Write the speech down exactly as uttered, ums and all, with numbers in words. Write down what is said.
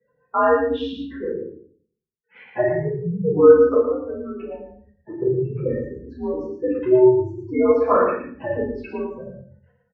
I wish she could. As if the words over and over again, and the weakness towards the warmth Steele's heart had been towards them.